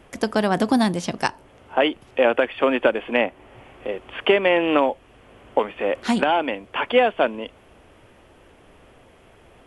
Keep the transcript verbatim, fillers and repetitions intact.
くところはどこなんでしょうか。はい、えー、私本日はですね、えー、つけ麺のお店、はい、ラーメン竹屋さんに